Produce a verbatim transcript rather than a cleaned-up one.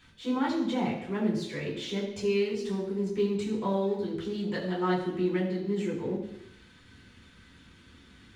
She might object, remonstrate, shed tears, talk of his being too old, and plead that her life would be rendered miserable.